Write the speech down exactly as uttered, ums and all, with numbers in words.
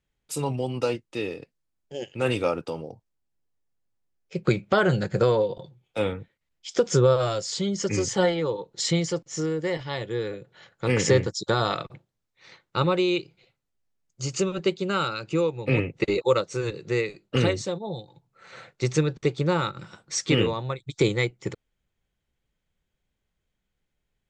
その問題ってうん。何があると思結構いっぱいあるんだけど、う？うん。一つは、新卒うん。採用、新卒で入るうんうん学生たちがあまり実務的な業務を持っうんておらず、で、会うん社も実務的なスキルをうん。あんまり見ていないっていう